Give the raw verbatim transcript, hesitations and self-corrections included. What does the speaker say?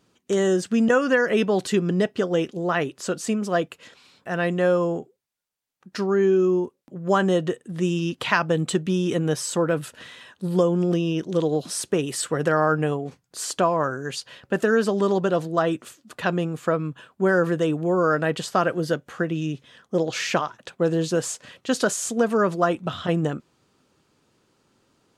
is we know they're able to manipulate light. So it seems like, and I know Drew wanted the cabin to be in this sort of lonely little space where there are no stars, but there is a little bit of light f- coming from wherever they were. And I just thought it was a pretty little shot where there's this, just a sliver of light behind them.